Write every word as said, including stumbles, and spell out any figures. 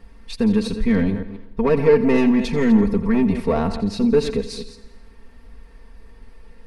Then disappearing, the white-haired man returned with a brandy flask and some biscuits.